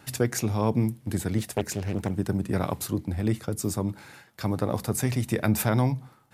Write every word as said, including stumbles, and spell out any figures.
Lichtwechsel haben, und dieser Lichtwechsel hängt dann wieder mit ihrer absoluten Helligkeit zusammen, kann man dann auch tatsächlich die Entfernung